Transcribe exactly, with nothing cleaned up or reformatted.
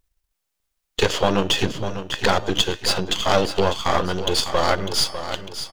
Der vorne und hinten gabelte Zentralrohrrahmen des Wagens